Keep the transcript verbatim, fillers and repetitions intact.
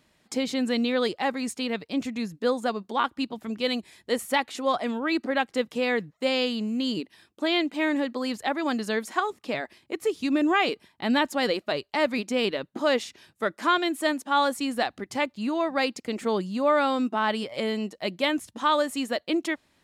Politicians in nearly every state have introduced bills that would block people from getting the sexual and reproductive care they need. Planned Parenthood believes everyone deserves health care. It's a human right, and that's why they fight every day to push for common sense policies that protect your right to control your own body and against policies that interfere